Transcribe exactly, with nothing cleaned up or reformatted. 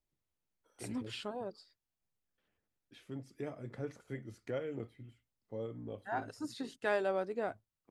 Das ist noch Und bescheuert. ich finde es, ja, ein kaltes Getränk ist geil, natürlich. Vor allem nach Ja, so. es ist richtig geil, aber Digga,